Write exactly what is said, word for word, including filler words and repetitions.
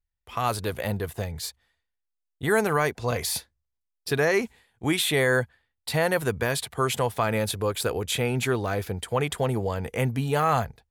positive end of things, you're in the right place. Today, we share ten of the best personal finance books that will change your life in twenty twenty-one and beyond.